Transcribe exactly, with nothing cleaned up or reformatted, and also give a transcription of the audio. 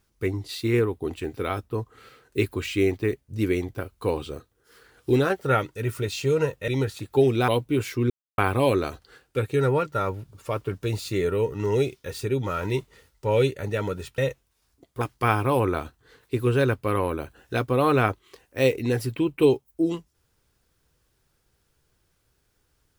pensiero concentrato e cosciente diventa cosa? Un'altra riflessione è rimettersi con la proprio sulla parola, perché una volta fatto il pensiero, noi esseri umani poi andiamo ad esprimere la parola. Che cos'è la parola? La parola è innanzitutto un